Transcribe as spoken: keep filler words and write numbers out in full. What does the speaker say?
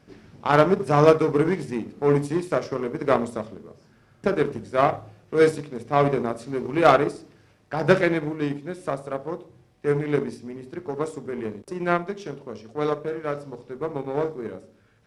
არამედ ძალადობრივი გზით, პოლიციის საშუალებით გამოსახლება. ერთადერთი გზა, რომ ეს იქნეს თავიდან აცილებული არის, გადაყენებული იქნეს სასწრაფოდ დევნილების მინისტრი კობა სუბელიანი. წინააღმდეგ შემთხვევაში ყველაფერი რაც მოხდება მომავალ კვირას